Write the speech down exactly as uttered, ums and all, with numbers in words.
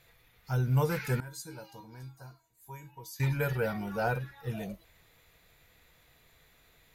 Al no detenerse la tormenta, fue imposible reanudar el encuentro.